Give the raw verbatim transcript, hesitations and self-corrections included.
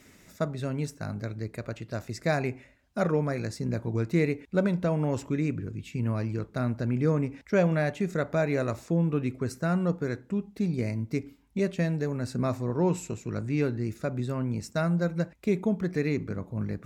fabbisogni standard e capacità fiscali. A Roma il sindaco Gualtieri lamenta uno squilibrio vicino agli ottanta milioni, cioè una cifra pari all'affondo di quest'anno per tutti gli enti, e accende un semaforo rosso sull'avvio dei fabbisogni standard che completerebbero con le